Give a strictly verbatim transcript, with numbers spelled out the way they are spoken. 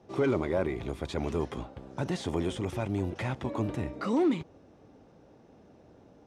Quello magari lo facciamo dopo. Adesso voglio solo farmi un capo con te. Come?